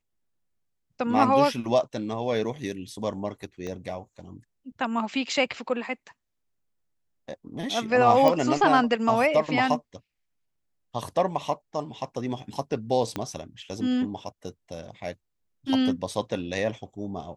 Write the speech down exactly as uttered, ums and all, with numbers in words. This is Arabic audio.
طب ما ما هو عندوش الوقت ان هو يروح السوبر ماركت ويرجع والكلام ده. طب ما هو فيك شاك في كل حتة، ماشي، انا هحاول ان وخصوصا انا عند المواقف هختار يعني. محطة. هختار محطة، المحطة دي مح- محطة باص مثلا، مش لازم تكون امم. محطة آه، حاجة، محطة امم. باصات اللي هي الحكومة